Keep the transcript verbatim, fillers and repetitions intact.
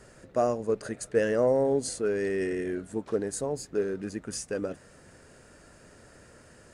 par votre expérience et vos connaissances de, des écosystèmes.